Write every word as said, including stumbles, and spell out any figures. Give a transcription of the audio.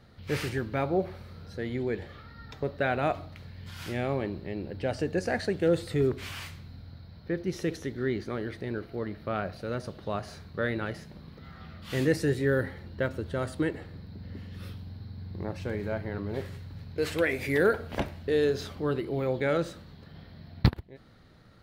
This is your bevel, so you would put that up, you know, and, and adjust it. This actually goes to fifty-six degrees, not your standard forty-five, so that's a plus. Very nice. And this is your depth adjustment, and I'll show you that here in a minute. This right here is where the oil goes.